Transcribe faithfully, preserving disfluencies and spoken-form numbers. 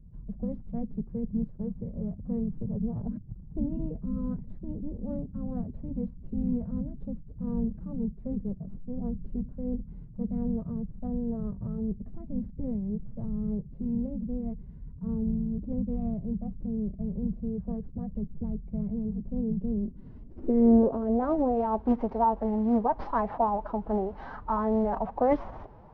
of course, try to create this first uh, currency as well. So we uh, actually we want our traders to uh, not just um, come and trade with us. We want to create for them uh, some uh, um, exciting experience uh, to make their um, to make their investing uh, into forex markets like uh, an entertaining game. So uh, now we are busy developing a new website for our company, and uh, of course.